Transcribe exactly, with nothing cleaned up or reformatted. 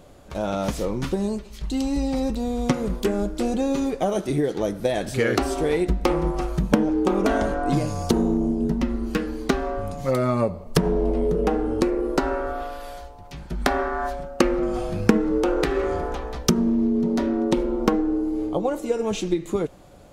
Uh, so, bing, do, do, do, do, do. I like to hear it like that. So okay. Straight. Yeah. Uh, I wonder if the other one should be pushed.